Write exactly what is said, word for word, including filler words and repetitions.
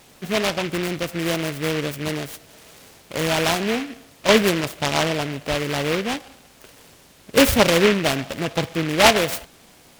Venezuela con quinientos millones de euros menos eh, al año, hoy hemos pagado la mitad de la deuda. Eso redunda en oportunidades